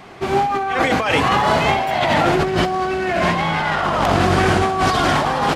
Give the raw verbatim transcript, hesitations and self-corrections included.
Everybody.